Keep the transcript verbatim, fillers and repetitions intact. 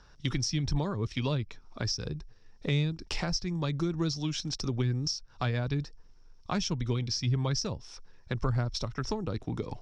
You can see him tomorrow if you like, I said, and, casting my good resolutions to the winds, I added, I shall be going to see him myself, and perhaps Doctor Thorndyke will go.